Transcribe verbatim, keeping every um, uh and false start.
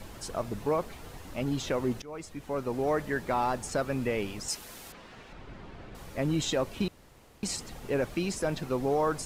of the brook, and ye shall rejoice before the Lord your God seven days. And ye shall keep it a feast unto the Lord